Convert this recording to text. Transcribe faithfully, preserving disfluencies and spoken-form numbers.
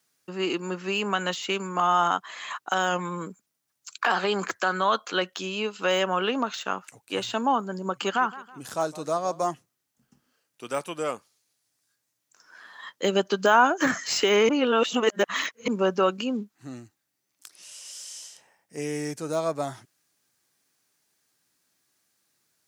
מביאים אנשים מערים קטנות לקייב, והם עולים עכשיו. יש המון, אני מכירה. מיכל, תודה רבה. תודה, תודה. ותודה שלא שומעים ודואגים. תודה רבה.